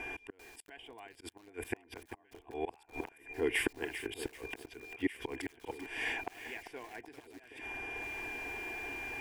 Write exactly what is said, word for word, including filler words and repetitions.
really specialize is one of the things I talked a lot with Coach French. It's a beautiful example. Uh, yeah, so I just